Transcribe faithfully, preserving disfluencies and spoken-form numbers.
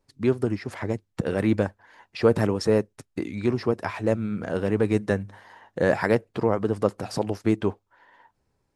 بيفضل يشوف حاجات غريبة، شوية هلوسات، يجيله شوية أحلام غريبة جدا، آه، حاجات رعب بتفضل تحصل له في بيته.